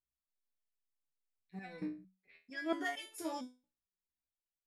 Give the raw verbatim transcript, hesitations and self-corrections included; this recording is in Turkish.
Hmm. Yanında et ol.